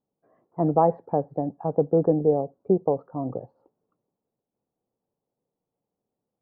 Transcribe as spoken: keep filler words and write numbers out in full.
and Vice President of the Bougainville People's Congress.